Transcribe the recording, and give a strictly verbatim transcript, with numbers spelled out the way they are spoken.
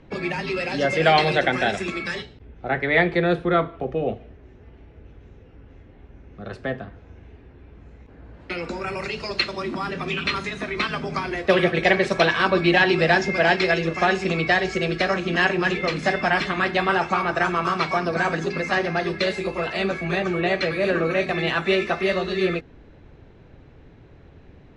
Y así la vamos a cantar. Para que vean que no es pura popó. Me respeta. Te voy a explicar, empezó con la A, voy viral, liberal, superar, llegar y triunfal, sin imitar, y sin imitar, original, rimar, improvisar, parar, jamás llama la fama, drama, mama, cuando graba el supresaya, vaya usted, sigo con la M, fumé, me le pegué, lo logré, caminé a pie y capié, donde yo me...